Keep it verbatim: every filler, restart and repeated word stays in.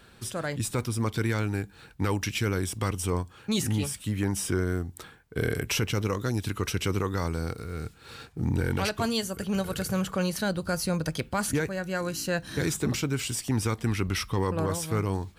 wczoraj. I status materialny nauczyciela jest bardzo niski, niski więc y, y, trzecia droga, nie tylko trzecia droga, ale... Y, ale pan jest za takim nowoczesnym szkolnictwem, edukacją, by takie paski ja, pojawiały się? Ja jestem przede wszystkim za tym, żeby szkoła kolorowa. była sferą